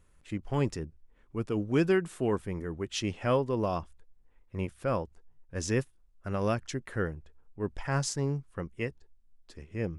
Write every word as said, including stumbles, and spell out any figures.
She pointed with a withered forefinger which she held aloft, and he felt as if an electric current were passing from it to him.